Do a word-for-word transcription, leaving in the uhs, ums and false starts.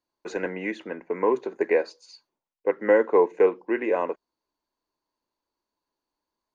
was an amusement for most of the guests, but Mirko felt really out of